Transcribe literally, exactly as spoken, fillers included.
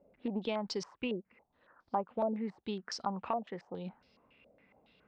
He began to speak, like one who speaks unconsciously.